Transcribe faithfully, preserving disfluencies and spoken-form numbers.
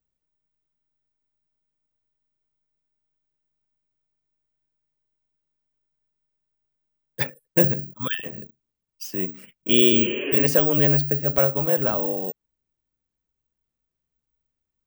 Hombre, sí. ¿Y tienes algún día en especial para comerla o...?